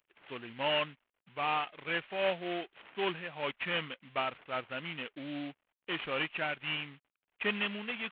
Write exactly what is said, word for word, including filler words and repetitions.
سلیمان و رفاه و صلح حاکم بر سرزمین او اشاره کردیم که نمونه